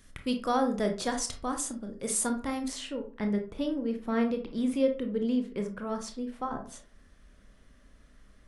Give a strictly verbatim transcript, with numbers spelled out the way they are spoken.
we call the just possible is sometimes true, and the thing we find it easier to believe is grossly false.